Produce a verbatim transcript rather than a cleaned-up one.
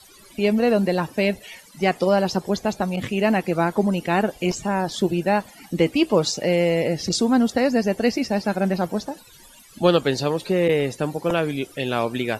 donde la Fed, ya todas las apuestas también giran a que va a comunicar esa subida de tipos. Eh, ¿Se suman ustedes desde Tresis a esas grandes apuestas? Bueno, pensamos que está un poco en la, en la obligación